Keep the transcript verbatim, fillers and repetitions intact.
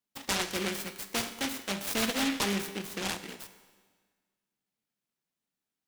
para que los expertos observen a los usuarios.